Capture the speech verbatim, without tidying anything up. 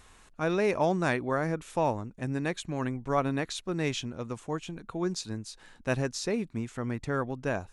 I lay all night where I had fallen, and the next morning brought an explanation of the fortunate coincidence that had saved me from a terrible death.